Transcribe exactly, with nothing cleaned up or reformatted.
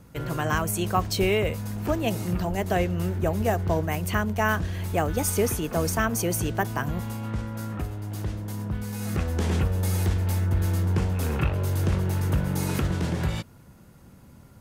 同埋鬧市各處，歡迎唔同嘅隊伍踴躍報名參加，由一小時到三小時不等。